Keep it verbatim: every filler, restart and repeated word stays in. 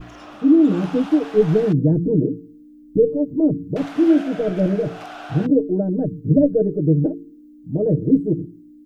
कुनै नातेको एकजना यात्रुले टेकअफमा बत्तीले स्वीकार गरेर हाम्रो उडानमा ढिलाइ गरेको देख्दा मलाई रिस उठ्यो।